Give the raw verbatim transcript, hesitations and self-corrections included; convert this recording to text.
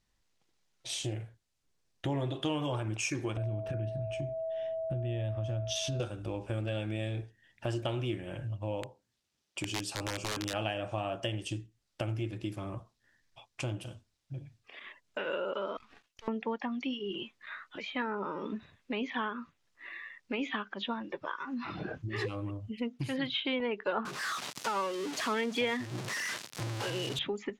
是多伦多，多伦多我还没去过，但是我特别想去。那边好像吃的很多，朋友在那边他是当地人，然后就是常常说你要来的话，带你去当地的地方转转。对，呃，多伦多当地好像没啥没啥可转的吧？没想到吗？就是去那个嗯唐人街，哦嗯，除此之